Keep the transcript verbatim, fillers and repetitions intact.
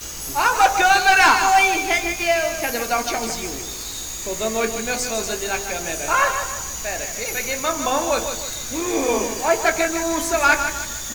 Ah, uma câmera! Oi, entendeu? Cadê? Vou dar um tchauzinho. Tô dando oi pros meus fãs ali na câmera. Ah! Pera, aqui? Peguei mamão. Uh, olha, tá caindo um, sei lá,